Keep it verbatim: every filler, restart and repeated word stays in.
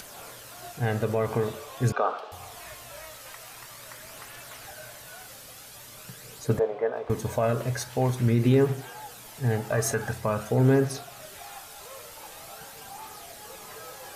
and the marker is gone. So then again I go to File, Export, Media, and I set the file formats.